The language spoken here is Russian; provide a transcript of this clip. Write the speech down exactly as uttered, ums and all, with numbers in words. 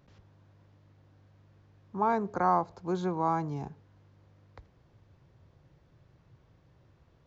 майнкрафт выживание